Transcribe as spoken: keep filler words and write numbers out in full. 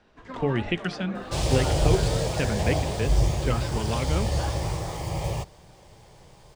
Corey Hickerson, Blake Post, Kevin Baconfitz, Joshua Lago,